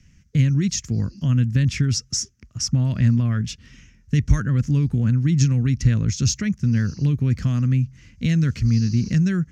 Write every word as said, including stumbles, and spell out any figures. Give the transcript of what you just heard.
and reached for on adventures small and large. They partner with local and regional retailers to strengthen their local economy and their community, and they're